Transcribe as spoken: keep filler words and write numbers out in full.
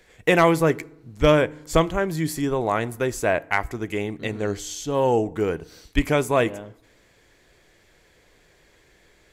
And I was like, the sometimes you see the lines they set after the game, and mm-hmm. they're so good. Because, like, yeah.